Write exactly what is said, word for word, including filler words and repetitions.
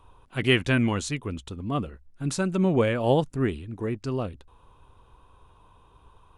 I gave ten more sequins to the mother, and sent them away all three in great delight.